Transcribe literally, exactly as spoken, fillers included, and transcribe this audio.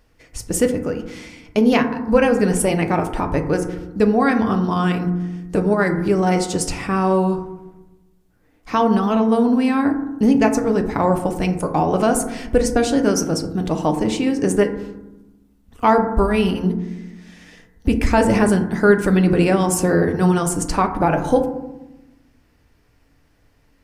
specifically. And yeah, what I was going to say, and I got off topic, was the more I'm online, the more I realize just how, how not alone we are. I think that's a really powerful thing for all of us, but especially those of us with mental health issues, is that our brain, because it hasn't heard from anybody else or no one else has talked about it, hope